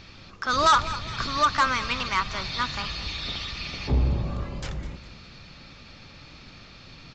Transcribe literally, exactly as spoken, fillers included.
Cause look, cause look on my mini map, there's nothing.